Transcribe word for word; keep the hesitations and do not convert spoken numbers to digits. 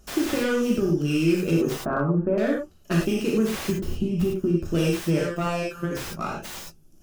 necessarily believe it was found there. I think it was strategically placed there by Chris Watts.